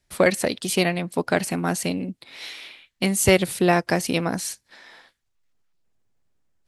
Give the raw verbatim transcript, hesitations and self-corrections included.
fuerza y quisieran enfocarse más en, en ser flacas y demás.